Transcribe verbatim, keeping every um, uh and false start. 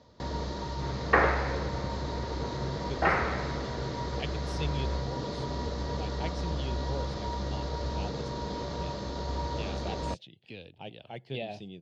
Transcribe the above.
I can sing you the chorus. I, I can sing you the chorus next month. I'll listen to it again. Yeah, so that's catchy. Good. I, yeah. I couldn't yeah. sing you